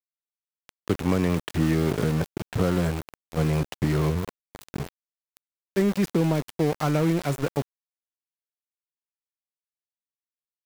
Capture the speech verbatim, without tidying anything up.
Good morning to you, uh, Mister Twele, and good morning to you. Thank you so much for allowing us the opportunity.